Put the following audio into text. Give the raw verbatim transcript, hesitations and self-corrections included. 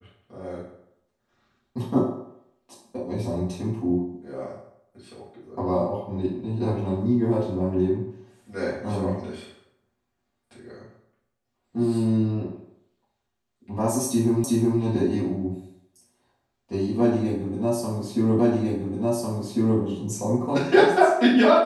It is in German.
Äh, Da würde ich sagen Timpu. Ja, hätte ich auch gesagt. Aber auch nicht, nicht habe ich noch nie gehört in meinem Leben. Nee, ich Ähm, auch nicht. Digga. mh, Was ist die Hymne, die Hymne der E U? Der jeweilige Gewinnersong des Euro, jeweilige Gewinnersong des Eurovision Song Contest. Ja.